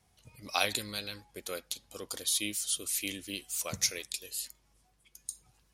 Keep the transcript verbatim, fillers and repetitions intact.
Im Allgemeinen bedeutet progressiv so viel wie fortschrittlich.